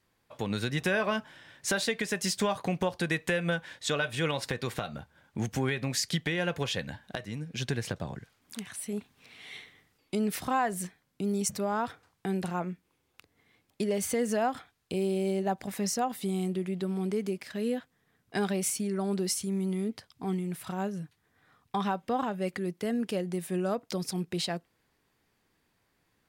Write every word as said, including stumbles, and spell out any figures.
Pour nos auditeurs, sachez que cette histoire comporte des thèmes sur la violence faite aux femmes. Vous pouvez donc skipper à la prochaine. Adine, je te laisse la parole. Merci. Une phrase, une histoire, un drame. Il est seize heures et la professeure vient de lui demander d'écrire un récit long de six minutes en une phrase, en rapport avec le thème qu'elle développe dans son pécha.